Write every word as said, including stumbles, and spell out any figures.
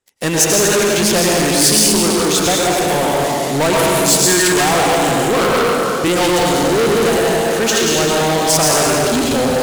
And instead of just having a singular perspective on life and spirituality and work, being able to live that Christian life alongside other people